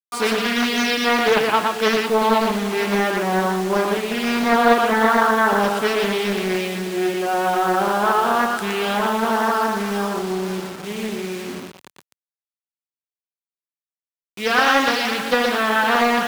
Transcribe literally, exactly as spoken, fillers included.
ناصرين لحقكم من الأولين والآخرين إلى قيام يوم الدين. يا ليتنا